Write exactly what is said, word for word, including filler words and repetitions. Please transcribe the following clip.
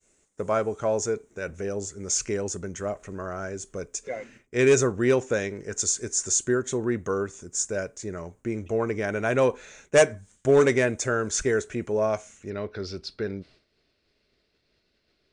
the Bible calls it, that veils and the scales have been dropped from our eyes, but God. It is a real thing. It's a, it's the spiritual rebirth. It's that, you know, being born again. And I know that born again term scares people off, you know, because it's been